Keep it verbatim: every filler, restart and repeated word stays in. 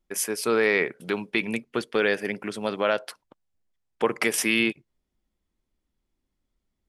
es eso de, de un picnic, pues podría ser incluso más barato. Porque sí,